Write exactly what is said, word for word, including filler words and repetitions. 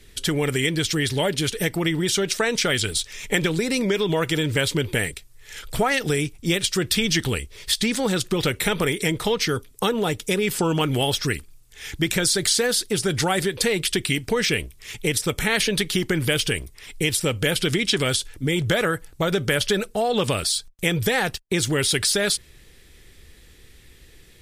to one of the industry's largest equity research franchises and a leading middle-market investment bank. Quietly, yet strategically, Stifel has built a company and culture unlike any firm on Wall Street. Because success is the drive it takes to keep pushing. It's the passion to keep investing. It's the best of each of us made better by the best in all of us. And that is where success